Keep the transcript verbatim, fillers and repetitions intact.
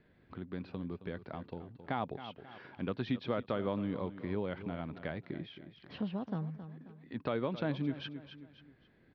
bent van een beperkt aantal kabels. En dat is iets waar Taiwan nu ook heel erg naar aan het kijken is. Zoals wat dan? In Taiwan zijn ze nu